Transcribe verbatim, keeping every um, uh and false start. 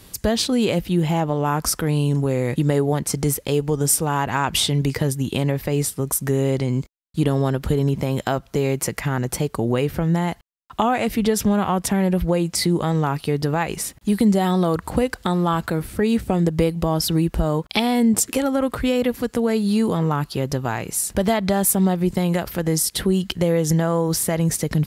especially if you have a lock screen where you may want to disable the slide option because the interface looks good and you don't want to put anything up there to kind of take away from that. Or if you just want an alternative way to unlock your device. You can download Quick Unlocker free from the Big Boss repo and get a little creative with the way you unlock your device. But that does sum everything up for this tweak. There is no settings to configure